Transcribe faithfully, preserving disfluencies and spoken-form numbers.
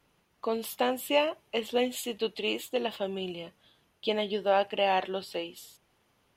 Constancia es la institutriz de la familia, quien ayudó a crear los seis.